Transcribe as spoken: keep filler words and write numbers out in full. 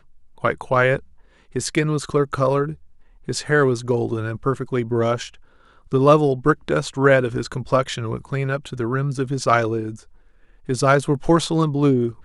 quite quiet. His skin was clear-colored. His hair was golden and perfectly brushed. The level brick-dust red of his complexion went clean up to the rims of his eyelids. His eyes were porcelain blue,